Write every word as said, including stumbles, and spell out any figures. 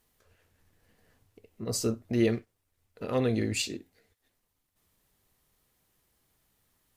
Nasıl diyeyim? Onun gibi bir şey.